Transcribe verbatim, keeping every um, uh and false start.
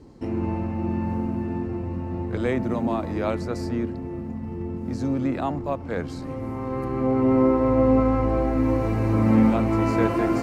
Eleidroma i Alsasir, izuli ampa persi. Giganti setex